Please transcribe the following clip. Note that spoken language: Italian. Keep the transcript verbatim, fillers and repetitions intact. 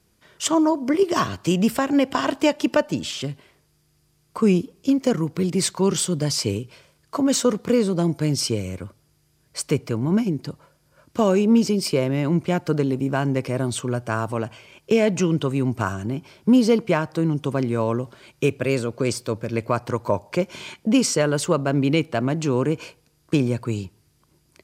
Sono obbligati di farne parte a chi patisce. Qui interruppe il discorso da sé, come sorpreso da un pensiero. Stette un momento, poi mise insieme un piatto delle vivande che erano sulla tavola e, aggiuntovi un pane, mise il piatto in un tovagliolo e, preso questo per le quattro cocche, disse alla sua bambinetta maggiore: «Piglia qui».